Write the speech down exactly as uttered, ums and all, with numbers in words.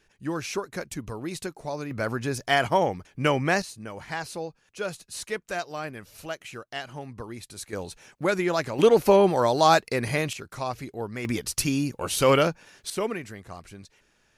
your shortcut to barista-quality beverages at home. No mess, no hassle. Just skip that line and flex your at-home barista skills. Whether you like a little foam or a lot, enhance your coffee, or maybe it's tea or soda. So many drink options.